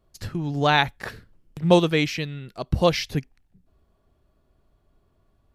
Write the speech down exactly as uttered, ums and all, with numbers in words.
who lack motivation, a push to